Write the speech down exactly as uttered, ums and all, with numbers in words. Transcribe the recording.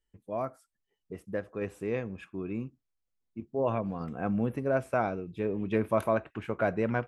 Fox. Esse deve conhecer, um escurinho. E, porra, mano, é muito engraçado. O Jamie Foxx fala que puxou cadeia, mas